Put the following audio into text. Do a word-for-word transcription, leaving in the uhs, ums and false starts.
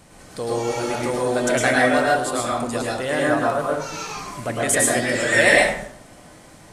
तो अभी तो लंच का टाइम हुआ था, तो हम पूछ जाते हैं यहाँ पर बर्थडे सेलिब्रेट कर रहे हैं।